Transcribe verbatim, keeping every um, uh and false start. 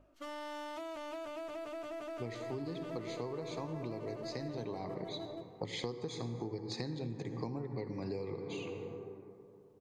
Les fulles per sobre són glabrescents a glabres, per sota són pubescents amb tricomes vermellosos.